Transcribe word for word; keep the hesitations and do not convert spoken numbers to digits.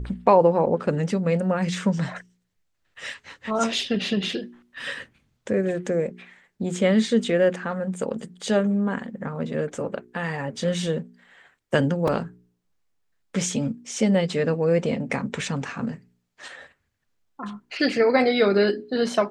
爆的话，我可能就没那么爱出门。啊，是是是，对对对，以前是觉得他们走的真慢，然后觉得走的，哎呀，真是等的我不行。现在觉得我有点赶不上他们。啊，是是，我感觉有的就是小